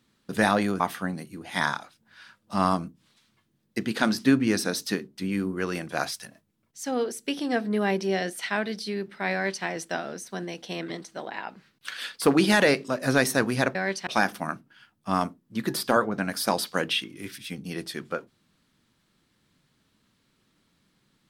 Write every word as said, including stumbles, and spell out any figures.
the value offering that you have, um, it becomes dubious as to, do you really invest in it? So speaking of new ideas, how did you prioritize those when they came into the lab? So we had a, as I said, we had a Prioritize. platform. Um, you could start with an Excel spreadsheet if you needed to, but